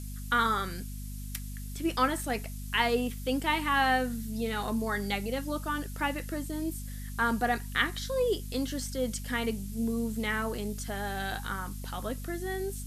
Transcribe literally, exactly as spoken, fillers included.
Um, to be honest, like, I think I have, you know, a more negative look on private prisons, um, but I'm actually interested to kind of move now into um, public prisons.